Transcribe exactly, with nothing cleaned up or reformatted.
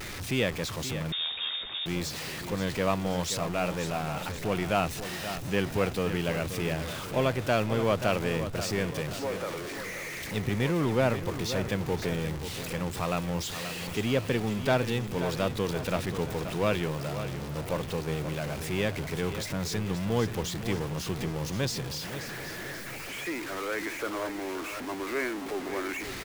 Decía que es José Manuel con el que vamos a hablar de la actualidad del puerto de Vilagarcía. Hola, ¿qué tal? Muy boa tarde, presidente. En primeiro lugar, porque xa hai tempo que, que non falamos, quería preguntarlle polos datos de tráfico portuario da, do porto de Vilagarcía, que creo que están sendo moi positivos nos últimos meses. Sí, a verdade é que este ano vamos, vamos ben, un pouco, bueno,